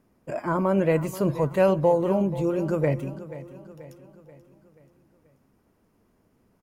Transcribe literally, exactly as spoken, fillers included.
Aman Radisson Hotel ballroom during a wedding.